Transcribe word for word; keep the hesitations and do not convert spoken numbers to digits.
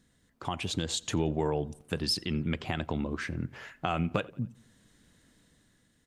consciousness to a world that is in mechanical motion. Um, but